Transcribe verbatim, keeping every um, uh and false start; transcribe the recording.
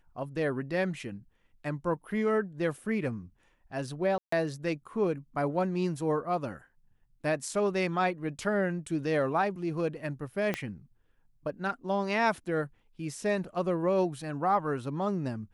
of their redemption, and procured their freedom, as well as they could by one means or other, that so they might return to their livelihood and profession. But not long after, he sent other rogues and robbers among them,